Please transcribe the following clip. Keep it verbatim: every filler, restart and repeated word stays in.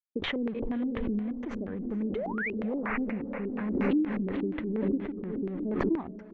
It surely is necessary for me to indicate your contact and intimacy to your difficulty as not.